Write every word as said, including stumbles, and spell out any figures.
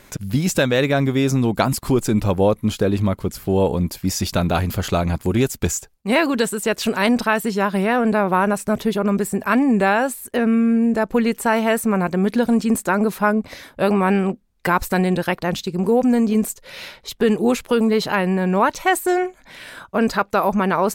Wie ist dein Werdegang gewesen? So ganz kurz in ein paar Worten, stell dich mal kurz vor und wie es sich dann dahin verschlagen hat, wo du jetzt bist. Ja gut, das ist jetzt schon einunddreißig Jahre her und da war das natürlich auch noch ein bisschen anders in der Polizei Hessen. Man hat im mittleren Dienst angefangen, irgendwann gab es dann den Direkteinstieg im gehobenen Dienst. Ich bin ursprünglich eine Nordhessin und habe da auch meine Ausbildung